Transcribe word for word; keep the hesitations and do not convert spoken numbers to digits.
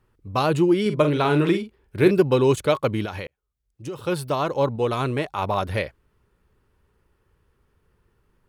बाजुई बंगलानड़ी Rind Bloch का कबीला है जो खज़दार और बोलान में आबाद है।